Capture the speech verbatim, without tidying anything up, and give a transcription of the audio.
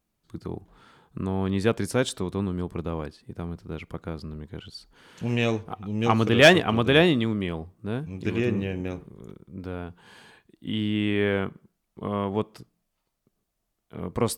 испытывал. Но нельзя отрицать, что вот он умел продавать. И там это даже показано, мне кажется. Умел. умел а Модельяне а Модельяне не умел, да? Модельяне вот, не умел. Да. И э, вот э, просто